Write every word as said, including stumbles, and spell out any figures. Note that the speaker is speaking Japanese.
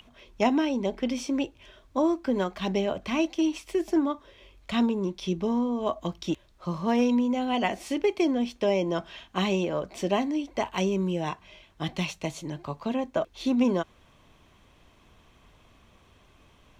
病の苦しみ、多くの壁を体験しつつも、神に希望を置き、微笑みながらすべての人への愛を貫いた歩みは、私たちの心と日々の